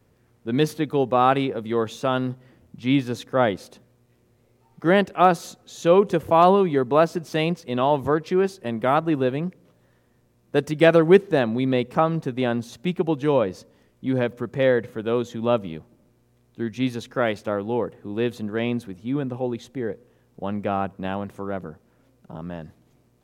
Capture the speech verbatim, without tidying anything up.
the mystical body of your Son, Jesus Christ. Grant us so to follow your blessed saints in all virtuous and godly living, that together with them we may come to the unspeakable joys you have prepared for those who love you. Through Jesus Christ our Lord, who lives and reigns with you in the Holy Spirit, one God, now and forever. Amen.